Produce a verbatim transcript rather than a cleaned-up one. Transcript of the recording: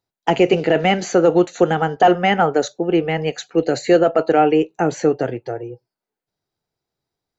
Aquest increment s'ha degut fonamentalment al descobriment i explotació de petroli al seu territori.